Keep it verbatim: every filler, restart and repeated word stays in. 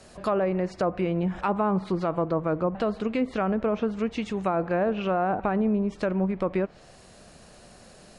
kolejny stopień awansu zawodowego. To z drugiej strony proszę zwrócić uwagę, że pani minister mówi po pierwsze,